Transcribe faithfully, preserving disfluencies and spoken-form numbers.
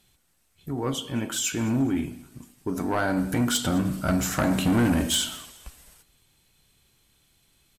He was in Extreme Movie with Ryan Pinkston and Frankie Muniz.